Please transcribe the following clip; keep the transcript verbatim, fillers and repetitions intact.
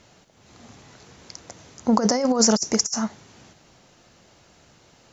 угадай возраст певца